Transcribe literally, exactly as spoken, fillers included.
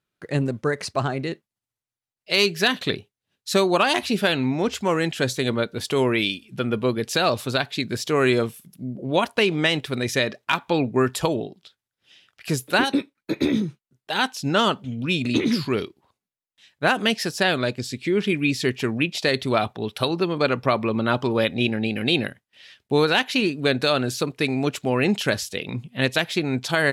and the bricks behind it. Exactly. So what I actually found much more interesting about the story than the book itself was actually the story of what they meant when they said Apple were told. Because that that's not really true. That makes it sound like a security researcher reached out to Apple, told them about a problem, and Apple went neener, neener, neener. But what actually went on is something much more interesting, and it's actually an entire